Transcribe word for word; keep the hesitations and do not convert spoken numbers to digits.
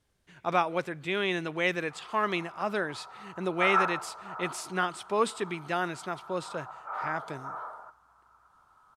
about what they're doing and the way that it's harming others and the way that it's it's not supposed to be done. It's not supposed to happen.